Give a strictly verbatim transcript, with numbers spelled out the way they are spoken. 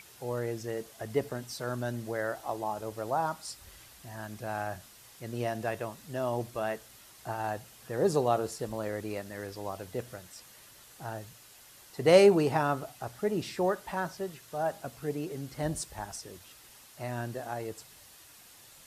or is it a different sermon where a lot overlaps? And uh, in the end, I don't know, but uh, there is a lot of similarity and there is a lot of difference. Uh, today we have a pretty short passage, but a pretty intense passage. And uh, it's